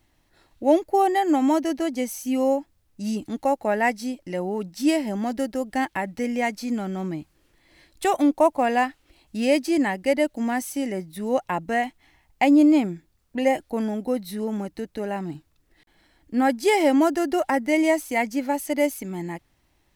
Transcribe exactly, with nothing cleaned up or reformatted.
Wo ŋkuwo nenɔ mɔdodo dzesiwo yi ŋkɔkɔ la dzi le wo dziehe mɔdodo gã adelia dzi nɔnɔ me. Tso ŋkɔkɔ la, yi edzi nàge ɖe Kumasi le duwo abe Enyinim kple Konongo duwo me toto la me. Nɔ dziehe mɔdodo adelia sia dzi va se ɖe esime